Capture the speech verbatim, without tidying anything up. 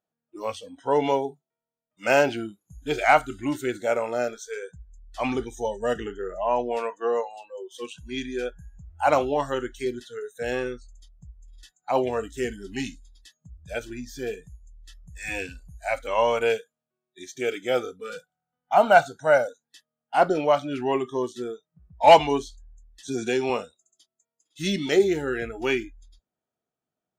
You want some promo? Mind you, this after Blueface got online and said, I'm looking for a regular girl. I don't want a girl on no social media. I don't want her to cater to her fans. I want her to cater to me. That's what he said. And after all that, they still together. But I'm not surprised. I've been watching this roller coaster almost since day one. He made her in a way